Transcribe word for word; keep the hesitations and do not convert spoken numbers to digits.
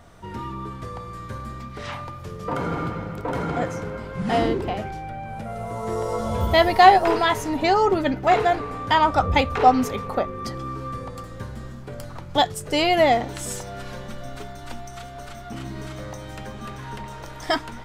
Let's... Okay. There we go, all nice and healed with an equipment, and I've got paper bombs equipped. Let's do this.